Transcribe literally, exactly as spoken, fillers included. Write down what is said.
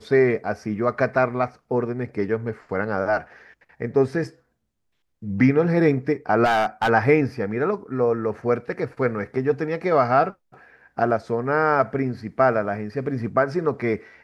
sé, así yo acatar las órdenes que ellos me fueran a dar. Entonces vino el gerente a la, a la agencia, mira lo, lo, lo fuerte que fue, no es que yo tenía que bajar a la zona principal, a la agencia principal, sino que